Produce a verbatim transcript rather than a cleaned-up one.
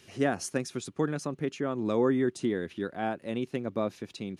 Yes, thanks for supporting us on Patreon. Lower your tier. If you're at anything above fifteen